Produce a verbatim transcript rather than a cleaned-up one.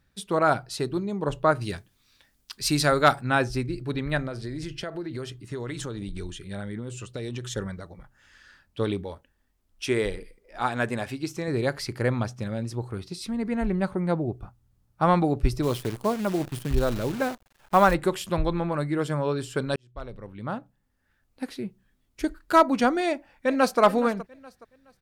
τώρα σε τούτη την προσπάθεια συσσαγωγικά να ζητήσει, που τη μια να ζητήσει και από δικαιώσει, θεωρείς ότι δικαιούσε, για να μιλούμε σωστά, γιατί δεν ξέρουμε τα ακόμα. Το λοιπόν. Και α, να την αφήκει στην εταιρεία ξεκρέμα στην απέναντι της υποχρεωστής σημαίνει πει άλλη μια χρονιά που κούπα. Άμα αποκοπιστεί ποδοσφαιρικό, να αποκοπιστούν και τα άλλα ούλα. Άμα ανεκιώξει τον κόσμο μόνο κύριος αιμοδότης σου, να έχεις πάλι πρόβλημα. Εντάξει. Και κάπου για μέ, να στραφούμε.